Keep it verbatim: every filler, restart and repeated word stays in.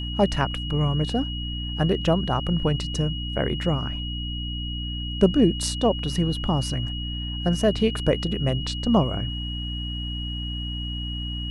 I tapped the barometer, and it jumped up and pointed to very dry. The boots stopped as he was passing, and said he expected it meant tomorrow.